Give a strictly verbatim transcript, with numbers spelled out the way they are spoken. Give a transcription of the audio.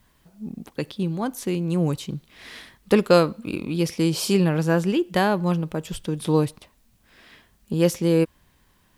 какие эмоции, не очень. Только если сильно разозлить, да, можно почувствовать злость. Если